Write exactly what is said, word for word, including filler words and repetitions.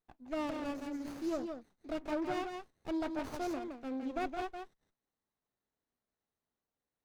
de resolució recaurà en la persona candidata